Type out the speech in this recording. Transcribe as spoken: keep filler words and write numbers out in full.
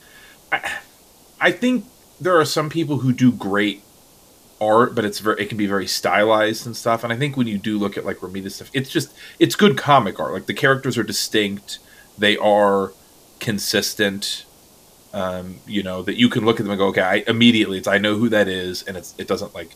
I, I think there are some people who do great art, but it's very, it can be very stylized and stuff. And I think when you do look at like Romita stuff, it's just, it's good comic art. Like the characters are distinct. They are consistent. Um, you know, that you can look at them and go, okay, I, immediately it's, I know who that is. And it's, it doesn't like